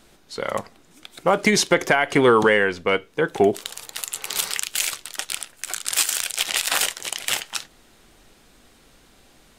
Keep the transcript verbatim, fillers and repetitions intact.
So, not too spectacular rares, but they're cool.